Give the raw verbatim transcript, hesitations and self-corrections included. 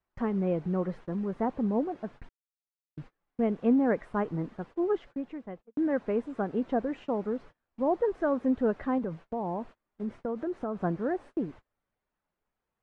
time they had noticed them was at the moment of peace, when, in their excitement, the foolish creatures had hidden their faces on each other's shoulders, rolled themselves into a kind of ball, and stowed themselves under a seat.